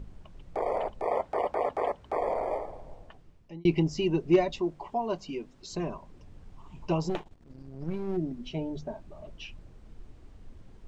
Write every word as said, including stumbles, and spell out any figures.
And you can see that the actual quality of the sound doesn't really change that much